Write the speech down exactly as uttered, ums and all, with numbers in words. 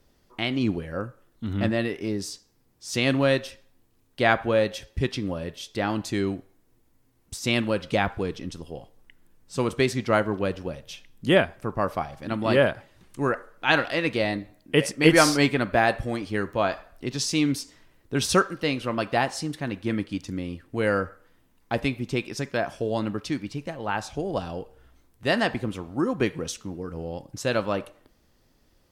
anywhere. Mm-hmm. And then it is sand wedge, gap wedge, pitching wedge, down to sand wedge, gap wedge into the hole. So it's basically driver wedge wedge. Yeah. For par five. And I'm like, yeah. we're, I don't know. And again, it's maybe it's, I'm making a bad point here, but it just seems there's certain things where I'm like, that seems kind of gimmicky to me, where I think if you take, it's like that hole on number two. If you take that last hole out, then that becomes a real big risk reward hole instead of like